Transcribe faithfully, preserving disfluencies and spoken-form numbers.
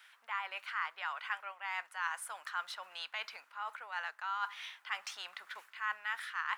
ได้เลยค่ะเดี๋ยวทางโรงแรมจะส่งคำชมนี้ไปถึงพ่อครัวแล้วก็ทางทีมทุกๆท่านนะคะ